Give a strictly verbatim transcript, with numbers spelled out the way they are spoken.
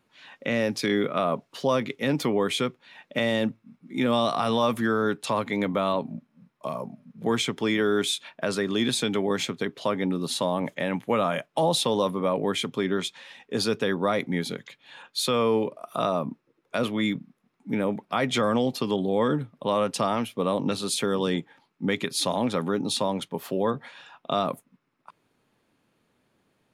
and to uh, plug into worship. And, you know, I love your talking about uh, worship leaders. As they lead us into worship, they plug into the song. And what I also love about worship leaders is that they write music. So um, as we, you know, I journal to the Lord a lot of times, but I don't necessarily make it songs. I've written songs before. Uh,